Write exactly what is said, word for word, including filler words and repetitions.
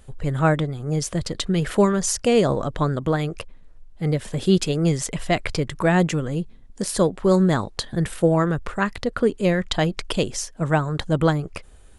hope in hardening is that it may form a scale upon the blank, and if the heating is effected gradually, the soap will melt and form a practically airtight case around the blank.